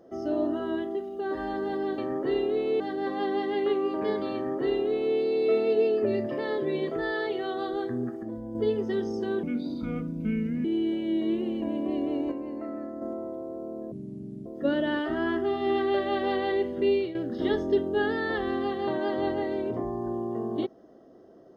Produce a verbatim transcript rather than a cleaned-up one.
So hard to find anything you can rely on. Things are so deceptive, but I feel justified.